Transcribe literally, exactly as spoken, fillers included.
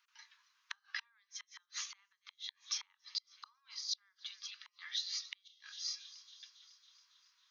Occurrences of sabotage and theft always serve to deepen their suspicions.